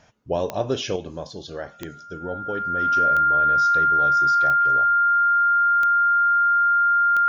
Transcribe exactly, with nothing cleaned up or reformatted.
While other shoulder muscles are active, the rhomboid major and minor stabilize the scapula.